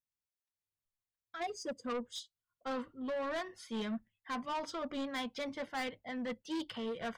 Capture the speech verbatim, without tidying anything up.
Isotopes of lawrencium have also been identified in the decay of